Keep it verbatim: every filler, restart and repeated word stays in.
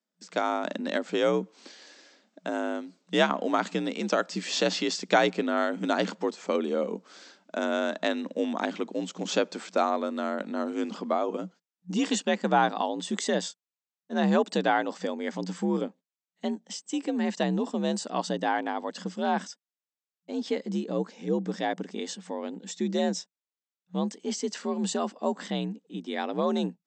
K en de R V O. Uh, ja, om eigenlijk in een interactieve sessie eens te kijken naar hun eigen portfolio. Uh, en om eigenlijk ons concept te vertalen naar, naar hun gebouwen. Die gesprekken waren al een succes. En hij hoopt er daar nog veel meer van te voeren. En stiekem heeft hij nog een wens als hij daarnaar wordt gevraagd. Eentje die ook heel begrijpelijk is voor een student. Want is dit voor hemzelf ook geen ideale woning?